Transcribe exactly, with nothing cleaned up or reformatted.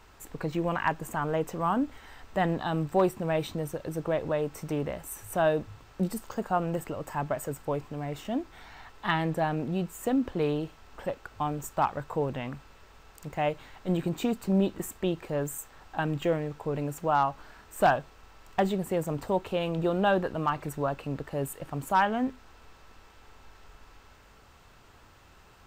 because you want to add the sound later on, then um, voice narration is a, is a great way to do this. So you just click on this little tab where it says voice narration, and um, you'd simply click on start recording. Okay, and you can choose to mute the speakers um, during recording as well. So as you can see, as I'm talking, you'll know that the mic is working, because if I'm silent,